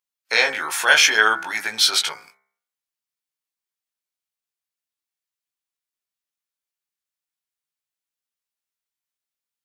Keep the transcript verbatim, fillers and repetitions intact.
and your fresh air breathing system.